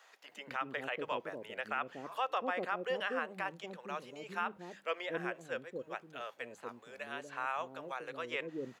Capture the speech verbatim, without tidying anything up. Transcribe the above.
จริงๆครับใครๆก็บอกแบบนี้นะครับข้อต่อไปครับเรื่องอาหารการกินของเราที่นี่ครับเรามีอาหารเสิร์ฟให้คุณวัดเอ่อเป็นสามมื้อนะฮะเช้ากลางวันแล้วก็เย็น